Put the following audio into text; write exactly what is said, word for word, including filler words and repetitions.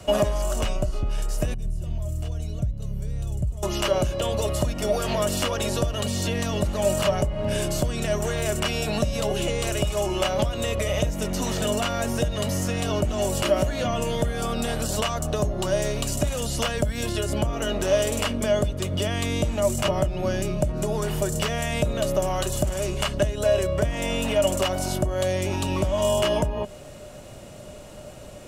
Don't go tweaking with my shorties or them shells gon' clap. Swing that red beam, leave your head in your lap. My nigga institutionalized in them cell those trap. Free all them real niggas locked away. Still slavery is just modern day. Married the gang, now we parting ways. Do it for gang, that's the hardest fate. They let it bang, yeah, don't toxic spray. Oh.